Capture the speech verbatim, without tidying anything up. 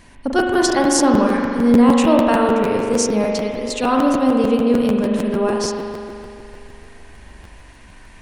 A book must end somewhere, and the natural boundary of this narrative is drawn with my leaving New England for the West.